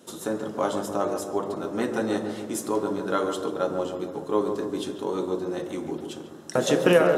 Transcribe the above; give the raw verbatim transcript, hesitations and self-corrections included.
Centar pažnje stavlja sport i nadmetanje i stoga mi je drago što grad može biti pokrovitelj, bit će to ove godine i u budućem. Znači, prije